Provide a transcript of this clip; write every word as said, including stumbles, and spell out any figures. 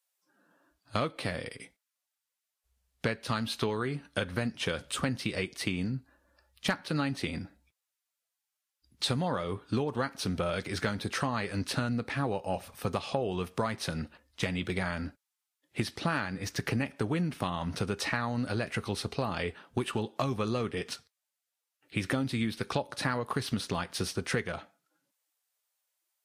Okay. Bedtime Story Adventure twenty eighteen, Chapter nineteen. Tomorrow, Lord Ratzenberg is going to try and turn the power off for the whole of Brighton, Jenny began. His plan is to connect the wind farm to the town electrical supply, which will overload it. He's going to use the clock tower Christmas lights as the trigger.